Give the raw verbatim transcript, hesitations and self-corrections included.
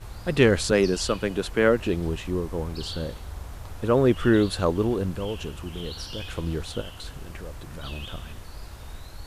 I dare say it is something disparaging which you are going to say. It only proves how little indulgence we may expect from your sex, interrupted Valentine.